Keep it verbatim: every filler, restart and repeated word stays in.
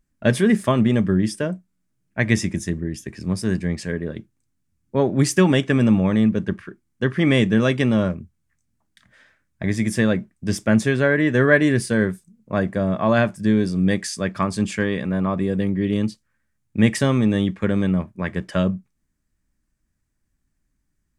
It's really fun being a barista. I guess you could say barista because most of the drinks are already like, well, we still make them in the morning, but they're pre- they're pre-made. They're like in a, I guess you could say like dispensers already. They're ready to serve. Like uh, all I have to do is mix like concentrate and then all the other ingredients, mix them, and then you put them in a like a tub.